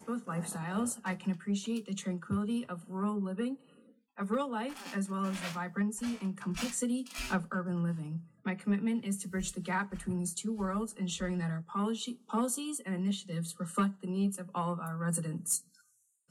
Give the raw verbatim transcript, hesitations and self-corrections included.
both lifestyles, I can appreciate the tranquility of rural living, of rural life, as well as the vibrancy and complexity of urban living. My commitment is to bridge the gap between these two worlds, ensuring that our policy, policies and initiatives reflect the needs of all of our residents.